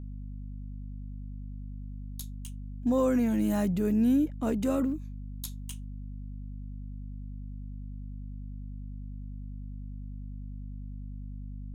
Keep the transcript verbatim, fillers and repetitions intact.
Mo rìnrìn àjò ní Ọjọ́rú.